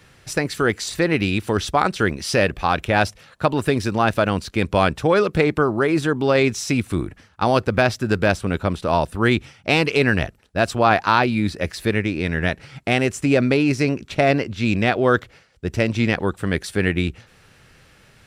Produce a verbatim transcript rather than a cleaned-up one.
Thanks for Xfinity for sponsoring said podcast. A couple of things in life I don't skimp on. Toilet paper, razor blades, seafood. I want the best of the best when it comes to all three. And internet. That's why I use Xfinity Internet. And it's the amazing ten G network. The ten G network from Xfinity.